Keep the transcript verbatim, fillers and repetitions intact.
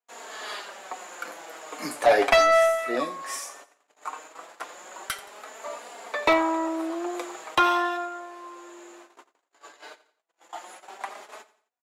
tighten things.